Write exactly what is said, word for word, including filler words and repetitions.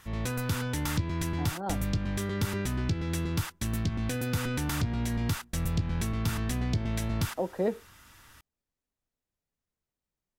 Aha. Okay.